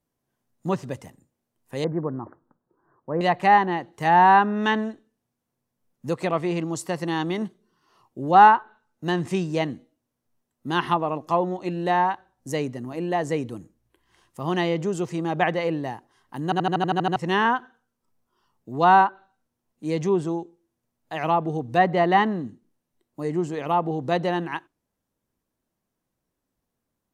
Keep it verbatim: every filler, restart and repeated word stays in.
مثبتا فيجب النصب، وإذا كان تاما ذكر فيه المستثنى منه، ومنفيا ما حضر القوم إلا زيدا وإلا زيد، فهنا يجوز فيما بعد إلا النثنى، ويجوز إعرابه بدلا ويجوز إعرابه بدلا